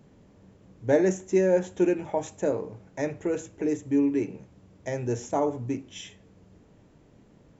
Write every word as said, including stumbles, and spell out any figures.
Balestier Student Hostel Empress Place Building and The South Beach